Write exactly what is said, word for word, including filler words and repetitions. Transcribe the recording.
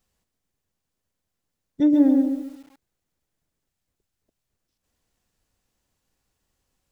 อือหือ